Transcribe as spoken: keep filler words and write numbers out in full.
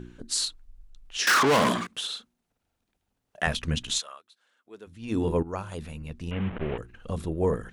trumps? Asked Mister Suggs, with a view of arriving at the import of the word.